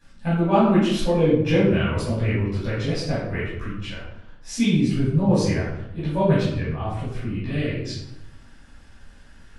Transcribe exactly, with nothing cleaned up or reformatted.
and the one which swallowed Jonah was not able to digest that great preacher. Seized with nausea, it vomited him after three days.